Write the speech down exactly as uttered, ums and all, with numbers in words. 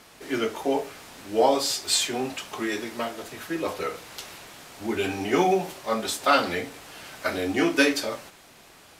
The core was assumed to create a magnetic field of the Earth. With a new understanding and a new data,